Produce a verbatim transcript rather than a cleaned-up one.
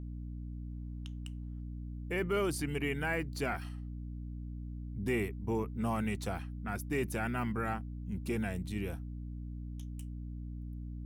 Ebe osimiri Niger dị bụ n'Ọnịcha na steeti Anambra nke Nigeria.